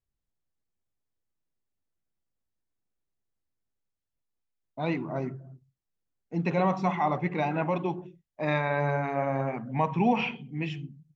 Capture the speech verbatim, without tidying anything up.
ايوه ايوه، انت كلامك صح على فكره. انا برضو آه مطروح مش